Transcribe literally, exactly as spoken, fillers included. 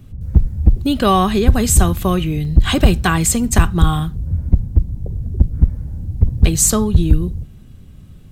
呢個係一位售貨員喺被大聲責罵、被騷擾、